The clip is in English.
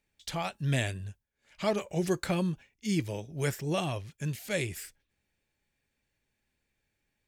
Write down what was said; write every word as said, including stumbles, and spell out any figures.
taught men how to overcome evil with love and faith.